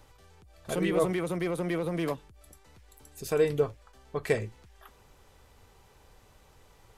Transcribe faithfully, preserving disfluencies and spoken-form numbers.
Sono vivo, sono vivo, sono vivo, sono vivo, sono vivo. Sto salendo. Ok.